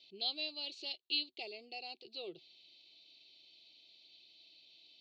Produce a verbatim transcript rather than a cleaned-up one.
नवें वर्स ईव कॅलेंडरांत जोड